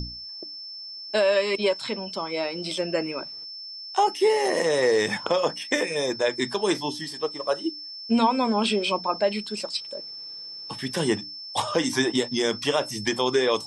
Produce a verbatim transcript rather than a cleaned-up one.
Euh, il y a très longtemps, il y a une dizaine d'années, ouais. Ok, ok. D'ac- et comment ils ont su? C'est toi qui leur as dit? Non, non, non, je- j'en parle pas du tout sur TikTok. Oh putain, il y a, des- il y a, il y a un pirate, il se détendait entre